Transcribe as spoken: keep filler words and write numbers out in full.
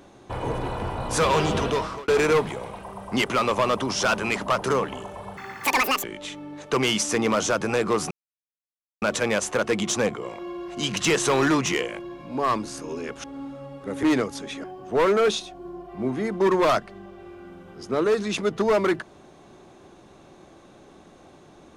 Co oni tu do cholery robią? Nie planowano tu żadnych patroli. Co to ma znaczyć? To miejsce nie ma żadnego znaczenia strategicznego. I gdzie są ludzie? Mam lepsze. Trafino coś. Wolność? Mówi Burłak. Znaleźliśmy tu Ameryk...